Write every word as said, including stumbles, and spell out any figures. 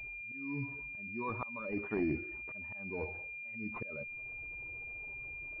You and your Hammer A three can handle any challenge.